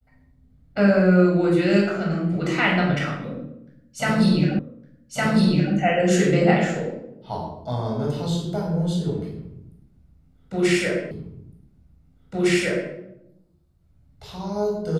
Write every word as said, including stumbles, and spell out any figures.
呃，我觉得可能不太那么常用，相比刚相比刚才的水杯来说，好，呃，那它是办公室用品吗？不是，不是，它的